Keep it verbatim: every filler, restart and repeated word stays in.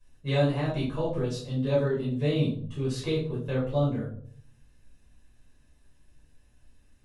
The unhappy culprits endeavored in vain to escape with their plunder.